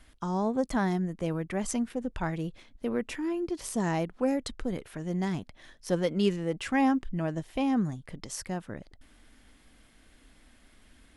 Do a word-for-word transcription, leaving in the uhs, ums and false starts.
All the time that they were dressing for the party, they were trying to decide where to put it for the night, so that neither the tramp nor the family could discover it.